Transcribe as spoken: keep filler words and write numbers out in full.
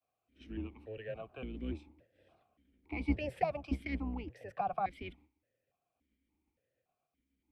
Just really looking forward to getting out there with the boys. Okay, she's been seventy-seven weeks, this codified safe.